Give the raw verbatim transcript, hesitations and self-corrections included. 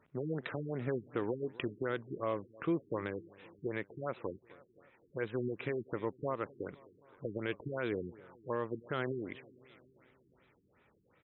Mankind has the right to judge of truthfulness in a Catholic, as in the case of a Protestant, of an Italian, or of a Chinese.